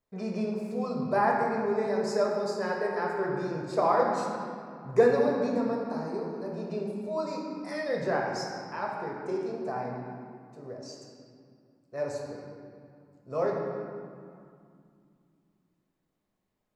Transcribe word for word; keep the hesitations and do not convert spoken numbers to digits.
Giging full battery muli ang cellphones natin after being charged. Ganoon din naman tayo, nagiging fully energized after taking time to rest. Let us pray. Lord,